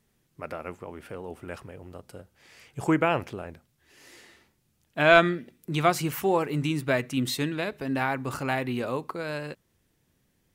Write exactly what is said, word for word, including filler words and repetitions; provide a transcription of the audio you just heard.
Maar daar heb ik wel weer veel overleg mee om dat uh, in goede banen te leiden. Um, je was hiervoor in dienst bij Team Sunweb en daar begeleidde je ook uh,